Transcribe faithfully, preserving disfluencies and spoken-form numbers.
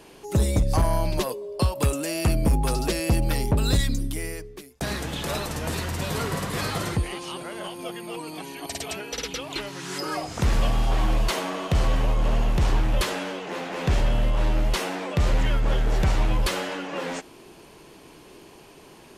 Please, I'm up, oh believe me, believe me, believe me. Get me. Hey, shut up. I'm looking forward to shoot.